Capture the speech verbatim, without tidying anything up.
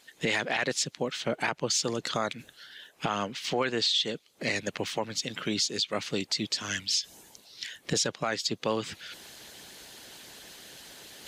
They have added support for Apple Silicon um, for this chip, and the performance increase is roughly two times. This applies to both